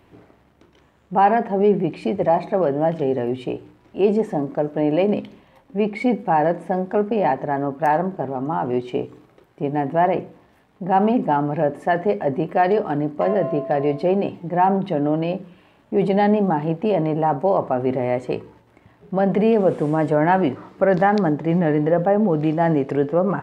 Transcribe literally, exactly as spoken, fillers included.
ભારત હવે વિકસિત રાષ્ટ્ર બનવા જઈ રહ્યું છે. એ જ સંકલ્પને લઈને વિકસિત ભારત સંકલ્પ યાત્રાનો પ્રારંભ કરવામાં આવ્યો છે. તેના દ્વારા ગામે ગામ રથ સાથે અધિકારીઓ અને પદ અધિકારીઓ જઈને ગ્રામજનોને યોજનાની માહિતી અને લાભો અપાવી રહ્યા છે. મંત્રીએ વધુમાં જણાવ્યું, પ્રધાનમંત્રી નરેન્દ્રભાઈ મોદીના નેતૃત્વમાં